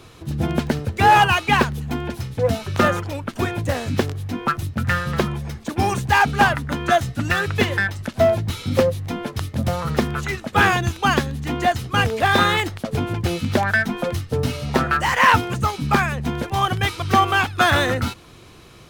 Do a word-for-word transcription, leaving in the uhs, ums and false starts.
Girl I got, just won't quit then. She won't stop loving but just a little bit. She's fine as wine, she's just my kind. That apple is so fine, she wanna make me blow my mind.